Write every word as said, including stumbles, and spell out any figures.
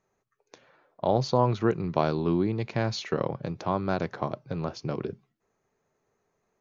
All songs written by Louis Nicastro and Tom Maddicott unless noted.